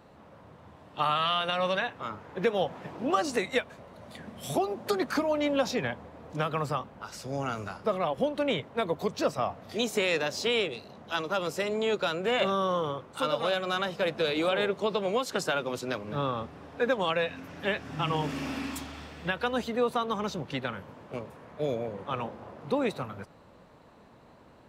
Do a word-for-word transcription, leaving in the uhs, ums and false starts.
ああ、なるほどね。うん、でもマジでいや本当に苦労人らしいね、中野さん。あ、そうなんだ。だから本当になんかこっちはさに世だし、あの多分先入観で、うん、あの親の七光って言われることももしかしたらあるかもしれないもんね。うん、でもあれえあの中野英雄さんの話も聞いたのよ。うん、おうおう、あのどういう人なんですか。